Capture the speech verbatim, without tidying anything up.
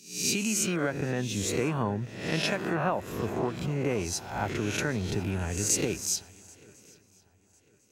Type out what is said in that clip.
C D C recommends you stay home and check your health for fourteen days after returning to the United States.